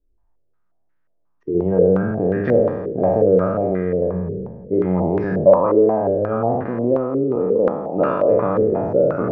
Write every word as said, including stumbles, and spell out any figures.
Sí, ¿verdad? De hecho, la cerveza que, que como dicen, oye, no hemos comido amigo, y como, no, déjame en casa.